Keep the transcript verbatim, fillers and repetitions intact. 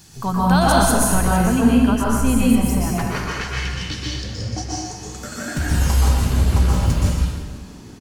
Con todos los sectores políticos sin excepción.